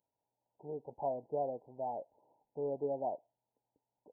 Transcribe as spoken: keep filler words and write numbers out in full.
Greek apologetics about the idea that